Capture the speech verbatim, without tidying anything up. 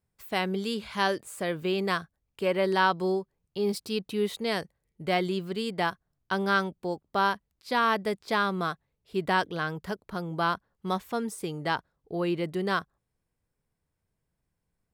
family health ꯁꯔꯚꯦꯅ ꯀꯦꯔꯥꯂꯥꯕꯨ institutional ꯗꯦꯂꯤꯚꯔꯤꯗ ꯑꯉꯥꯡ ꯄꯣꯛꯄ ꯆꯥꯗ ꯆꯥꯝꯃ ꯍꯤꯗꯥꯛ ꯂꯥꯡꯊꯛ ꯐꯪꯕ ꯃꯐꯝꯁꯤꯡꯗ ꯑꯣꯏꯔꯗꯨꯅ